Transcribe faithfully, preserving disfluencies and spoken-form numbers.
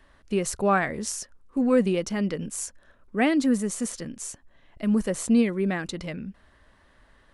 The esquires, who were the attendants, ran to his assistance, and with a sneer remounted him.